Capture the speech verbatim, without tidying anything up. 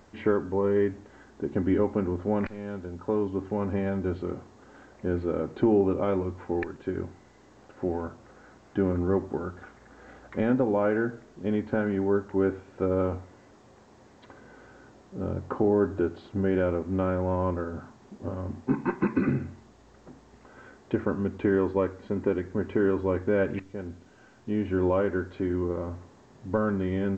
sharp blade that can be opened with one hand and closed with one hand is a is a tool that I look forward to for doing rope work. And a lighter. Anytime you work with uh, a cord that's made out of nylon or um, different materials like synthetic materials like that, you can use your lighter to uh, burn the ends